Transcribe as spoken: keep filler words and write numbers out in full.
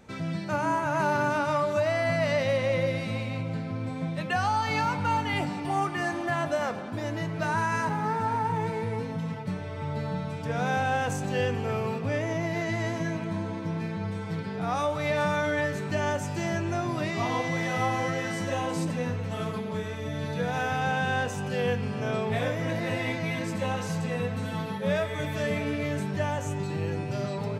Dust in the wind. All we are is dust in the wind. All we are is dust in the wind. Dust in the wind. Everything is dust in the wind. Everything is dust in the wind.